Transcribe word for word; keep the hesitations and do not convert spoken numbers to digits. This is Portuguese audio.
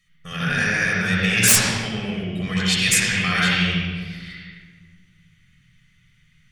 Não é, não é bem assim como, como a gente tem essa imagem